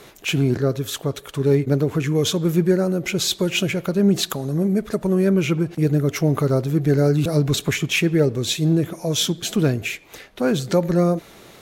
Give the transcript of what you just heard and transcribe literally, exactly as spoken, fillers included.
czyli rady, w skład której będą wchodziły osoby wybierane przez społeczność akademicką. No my, my proponujemy, żeby jednego członka rady wybierali albo spośród siebie, albo z innych osób studenci. To jest dobra